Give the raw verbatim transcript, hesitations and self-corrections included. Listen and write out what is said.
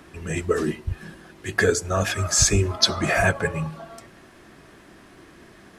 Maybury because nothing seemed to be happening.